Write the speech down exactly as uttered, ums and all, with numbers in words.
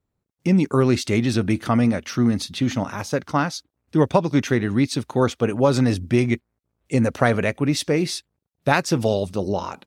In the early stages of becoming a true institutional asset class, there were publicly traded REITs, of course, but it wasn't as big in the private equity space. That's evolved a lot.